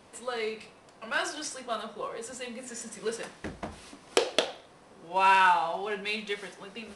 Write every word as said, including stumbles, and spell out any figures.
It's like, I might as well just sleep on the floor. It's the same consistency. Listen. Wow, what a major difference. Only thing